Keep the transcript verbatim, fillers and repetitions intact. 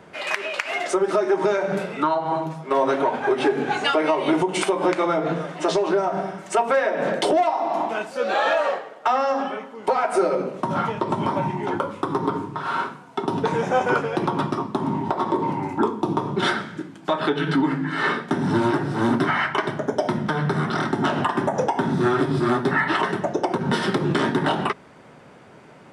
Ça mettra que t'es prêt? Non. Non, d'accord, ok. C'est pas grave, mais il faut que tu sois prêt quand même. Ça change rien. Ça fait trois, un, battle. Pas prêt du tout.